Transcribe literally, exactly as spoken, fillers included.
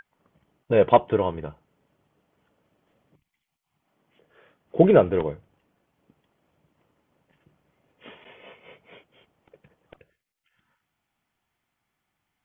네, 밥 들어갑니다. 고기는 안 들어가요.